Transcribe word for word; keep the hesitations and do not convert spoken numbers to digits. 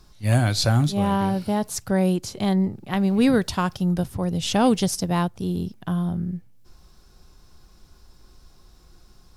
Yeah, it sounds yeah, like it. Yeah, that's great. And I mean, we were talking before the show just about the um,